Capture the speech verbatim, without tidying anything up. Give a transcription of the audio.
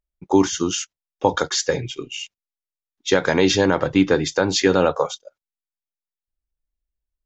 cursos poc extensos, ja que neixen a petita distància de la costa.